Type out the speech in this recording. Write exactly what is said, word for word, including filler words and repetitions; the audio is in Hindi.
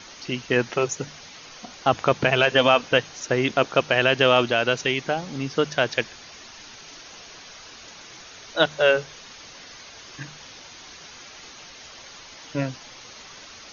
ठीक है, तो स- आपका पहला जवाब स- सही, आपका पहला जवाब ज्यादा सही था, उन्नीस सौ छियासठ।